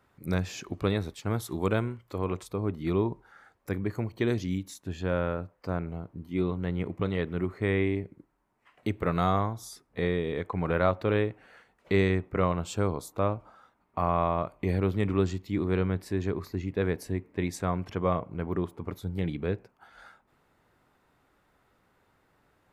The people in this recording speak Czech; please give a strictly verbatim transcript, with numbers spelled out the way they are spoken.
Než úplně začneme s úvodem tohoto dílu, tak bychom chtěli říct, že ten díl není úplně jednoduchý i pro nás, i jako moderátory, i pro našeho hosta a je hrozně důležitý uvědomit si, že uslyšíte věci, které se vám třeba nebudou stoprocentně líbit.